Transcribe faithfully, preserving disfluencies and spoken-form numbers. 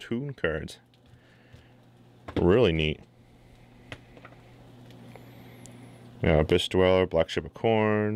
Toon cards. Really neat. Yeah, Abyss Dweller, Black Ship of Corn,